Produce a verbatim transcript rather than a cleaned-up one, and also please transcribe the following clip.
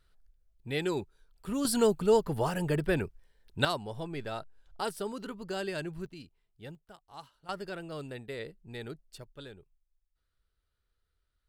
నేను క్రూజ్ నౌకలో ఒక వారం గడిపాను, నా మొహం మీద ఆ సముద్రపు గాలి అనుభూతి ఎంత ఆహ్లాదకరంగా ఉందంటే నేను చెప్పలేను.